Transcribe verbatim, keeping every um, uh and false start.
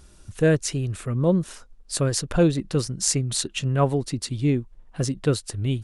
thirteen for a month, so I suppose it doesn't seem such a novelty to you as it does to me.